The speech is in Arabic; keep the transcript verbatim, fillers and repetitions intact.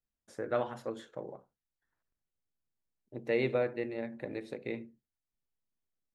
بس ده ما حصلش طبعا. انت ايه بقى الدنيا كان نفسك ايه؟